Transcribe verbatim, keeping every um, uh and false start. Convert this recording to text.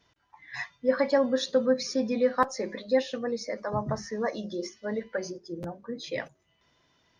Я хотел бы, чтобы все делегации придерживались этого посыла и действовали в позитивном ключе.